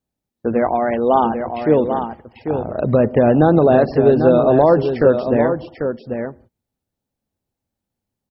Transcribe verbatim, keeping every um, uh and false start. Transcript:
So there are a lot there of are children. A lot of children. Uh, but uh, nonetheless, but, uh, it was nonetheless, a, a large, church, a, a large church there.